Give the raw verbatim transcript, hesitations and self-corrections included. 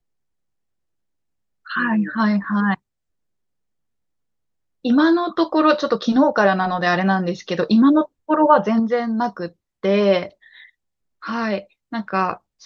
はいはいはい。今のところ、ちょっと昨日からなのであれなんですけど、今のところは全然なくって、はい。なんか、